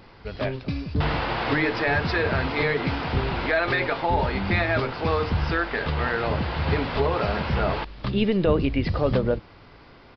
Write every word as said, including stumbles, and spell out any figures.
Reattach it on here. You, you gotta make a hole. You can't have a closed circuit where it'll implode on itself. Even though it is called a